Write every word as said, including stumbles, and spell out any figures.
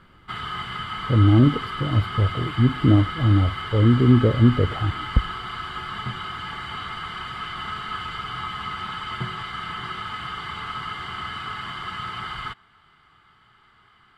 Benannt ist der Asteroid nach einer Freundin der Entdecker.